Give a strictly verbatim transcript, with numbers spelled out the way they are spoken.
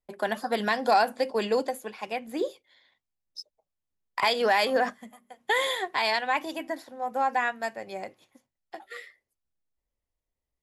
الكنافة بالمانجا قصدك واللوتس والحاجات دي؟ ايوه ايوه. ايوه انا معاكي جدا في الموضوع ده عامة يعني.